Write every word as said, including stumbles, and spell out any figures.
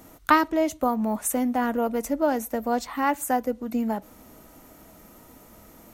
قبلش با محسن در رابطه با ازدواج حرف زده بودیم و